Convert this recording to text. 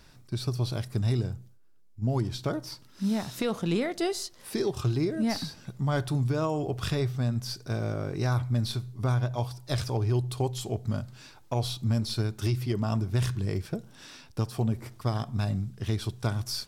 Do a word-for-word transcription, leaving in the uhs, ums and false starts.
Dus dat was eigenlijk een hele mooie start. Ja, veel geleerd dus. Veel geleerd. Ja. Maar toen wel op een gegeven moment... Uh, ja, mensen waren echt al heel trots op me... als mensen drie, vier maanden wegbleven. Dat vond ik qua mijn resultaat